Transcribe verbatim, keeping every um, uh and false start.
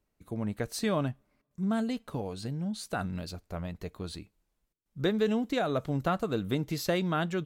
di comunicazione, ma le cose non stanno esattamente così. Benvenuti alla puntata del ventisei maggio